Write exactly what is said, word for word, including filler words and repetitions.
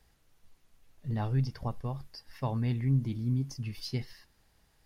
La rue des Trois-Portes formait l'une des limites du fief.